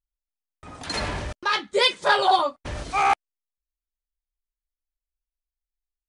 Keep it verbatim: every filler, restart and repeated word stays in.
My dick fell off!